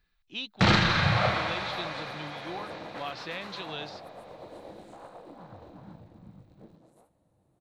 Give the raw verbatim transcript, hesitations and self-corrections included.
equal to the populations of New York, Los Angeles,